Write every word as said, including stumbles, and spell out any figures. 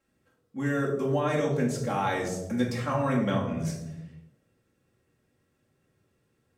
where the wide open skies and the towering mountains